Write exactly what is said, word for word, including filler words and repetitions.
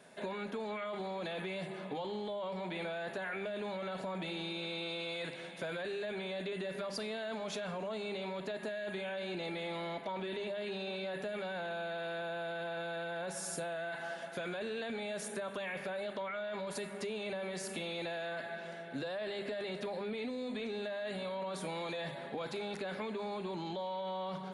توعظون به والله بما تعملون خبير فمن لم يجد فصيام شهرين متتابعين من قبل أن يتماسا فمن لم يستطع فإطعام ستين مسكينا ذلك لتؤمنوا بالله ورسوله وتلك حدود الله